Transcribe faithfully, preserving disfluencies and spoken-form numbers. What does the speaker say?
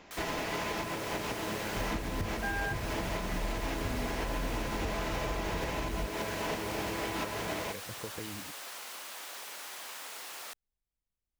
Esas cosas y